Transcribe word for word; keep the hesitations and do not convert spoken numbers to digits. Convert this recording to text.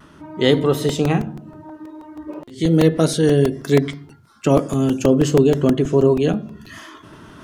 यही प्रोसेसिंग है। देखिए मेरे पास क्रेडिट चौबीस हो गया, ट्वेंटी फोर हो गया।